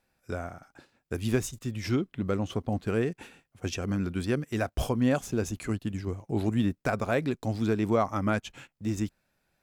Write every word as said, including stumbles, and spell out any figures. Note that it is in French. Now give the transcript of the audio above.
la, la vivacité du jeu, que le ballon ne soit pas enterré. Enfin, je dirais même la deuxième. Et la première, c'est la sécurité du joueur. Aujourd'hui, des tas de règles. Quand vous allez voir un match des équipes